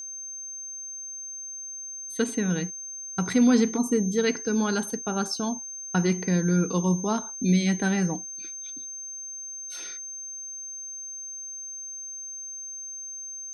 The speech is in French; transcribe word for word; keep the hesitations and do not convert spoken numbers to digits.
Ça, c'est vrai. Après, moi, j'ai pensé directement à la séparation avec euh, le au revoir, mais tu as raison.